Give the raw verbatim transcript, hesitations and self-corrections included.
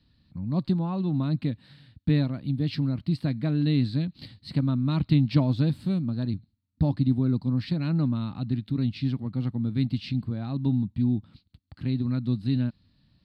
Un ottimo album anche per invece un artista gallese, si chiama Martin Joseph, magari pochi di voi lo conosceranno, ma addirittura ha inciso qualcosa come venticinque album più credo una dozzina